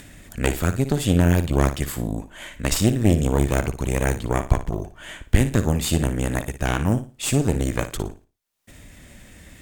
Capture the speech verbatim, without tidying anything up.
na ibangĩtwo ciĩna rangi wa kĩbuu na ciĩ thĩinĩ wa ithandũkũ rĩa rangi wa purple. Pentagon ciĩna mĩena ĩtano, ciothe nĩ ithatũ.